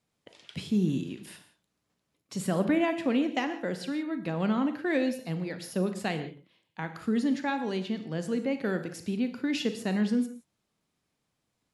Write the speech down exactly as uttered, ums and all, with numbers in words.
peeve. To celebrate our twentieth anniversary, we're going on a cruise, and we are so excited. Our cruise and travel agent, Leslie Baker of Expedia Cruise Ship Centers and